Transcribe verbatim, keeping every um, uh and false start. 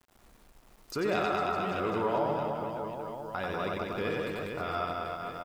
So yeah, I mean, overall, I like the pick. Uh,